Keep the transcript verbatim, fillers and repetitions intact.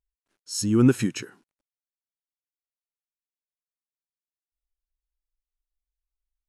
See you in the future.